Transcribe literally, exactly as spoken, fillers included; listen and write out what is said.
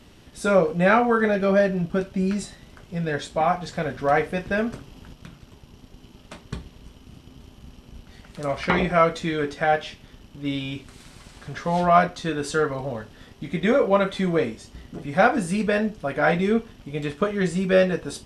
So now we're going to go ahead and put these in their spot, just kind of dry fit them. And I'll show you how to attach the control rod to the servo horn. You could do it one of two ways. If you have a Z-bend like I do, you can just put your Z-bend at the